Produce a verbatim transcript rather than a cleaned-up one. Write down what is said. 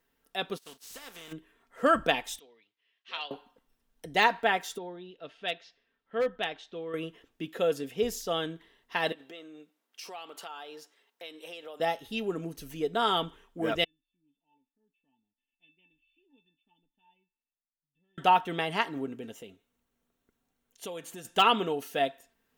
episode seven, her backstory. How that backstory affects her backstory because if his son hadn't been traumatized and hated all that, he would have moved to Vietnam, where yep. then and then if she wasn't traumatized, Doctor Manhattan wouldn't have been a thing. So it's this domino effect